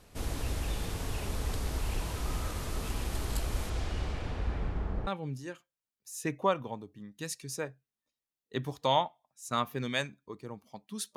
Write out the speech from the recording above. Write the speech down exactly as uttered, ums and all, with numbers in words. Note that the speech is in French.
Certains vont me dire: «C'est quoi le grand doping? Qu'est-ce que c'est?» Et pourtant, c'est un phénomène auquel on prend tous